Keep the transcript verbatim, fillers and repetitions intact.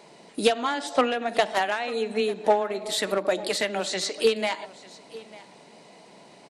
Για μας, το λέμε καθαρά, ήδη οι πόροι της Ευρωπαϊκής Ένωσης είναι